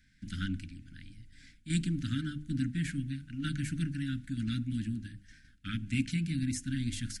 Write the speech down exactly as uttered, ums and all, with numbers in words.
इम्तहान के लिए बनाई है। एक इम्तहान आपको दरपेश हो गया, अल्लाह का शुक्र करें आपकी औलाद मौजूद है। आप देखें कि अगर इस तरह एक शख्स